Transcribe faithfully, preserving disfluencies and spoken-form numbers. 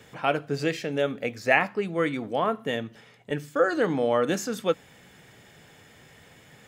how to position them exactly where you want them. And furthermore, this is what